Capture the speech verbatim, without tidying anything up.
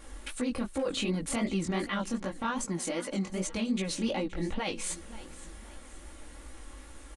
Freak of fortune had sent these men out of the fastnesses into this dangerously open place.